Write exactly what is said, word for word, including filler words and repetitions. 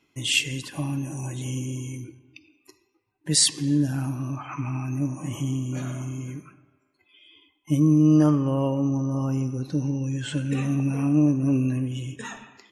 الشيطان الرجيم بسم الله الرحمن الرحيم إن الله وملائكته يصلون على النبي